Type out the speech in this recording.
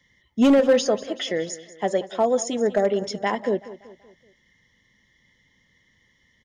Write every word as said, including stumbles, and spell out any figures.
Universal Pictures has a policy regarding tobacco